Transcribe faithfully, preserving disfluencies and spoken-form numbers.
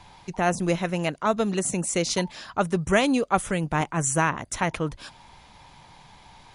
two thousand, we're having an album listening session of the brand new offering by Azar titled